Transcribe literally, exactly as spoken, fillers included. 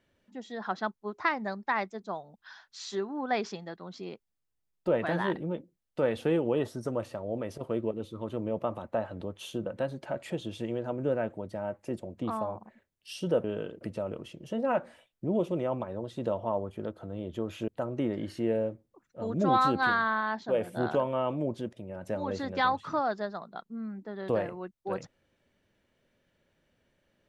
就是好像不太能带这种食物类型的东西对，但是回来。因为对，所以我也是这么想。我每次回国的时候就没有办法带很多吃的，但是它确实是因为他们热带国家这种地方哦，吃的比比较流行。剩下如果说你要买东西的话，我觉得可能也就是当地的一些呃服装木制品，啊什对，么的，服装啊、木制品啊这样类型木质的东西。雕刻这种的，嗯，对对对，对我我对。